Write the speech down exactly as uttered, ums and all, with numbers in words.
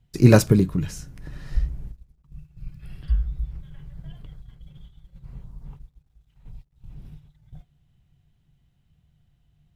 y las películas.